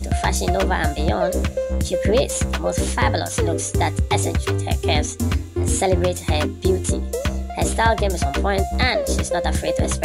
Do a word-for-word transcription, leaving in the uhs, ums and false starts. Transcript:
to Fashion Nova and beyond, she creates the most fabulous looks that accentuate her curves and celebrate her beauty. Her style game is on point and she's not afraid to express